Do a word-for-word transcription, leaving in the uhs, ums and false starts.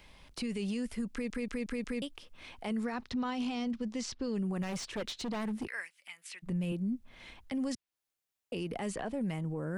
To the youth who pre pre pre pre pre and wrapped my hand with the spoon when I stretched it out of the earth, answered the maiden, and was made as other men were.